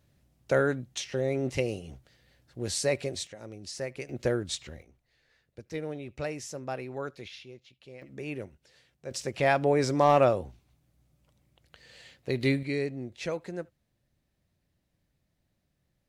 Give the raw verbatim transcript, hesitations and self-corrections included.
third string team with second string, I mean second and third string. But then when you play somebody worth a shit, you can't beat them. That's the Cowboys' motto. They do good and choking the